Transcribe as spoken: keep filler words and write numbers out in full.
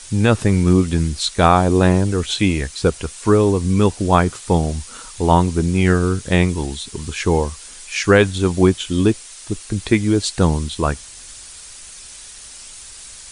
Nothing moved in sky, land, or sea except a frill of milk-white foam along the nearer angles of the shore, shreds of which licked the contiguous stones like